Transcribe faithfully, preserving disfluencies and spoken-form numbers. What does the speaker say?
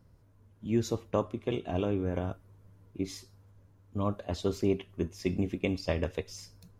Use of topical aloe vera is not associated with significant side effects.